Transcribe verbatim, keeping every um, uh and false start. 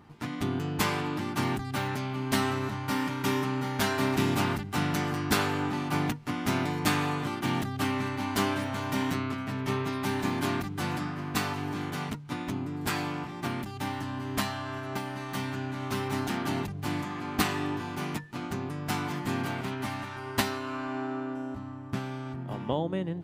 Moment in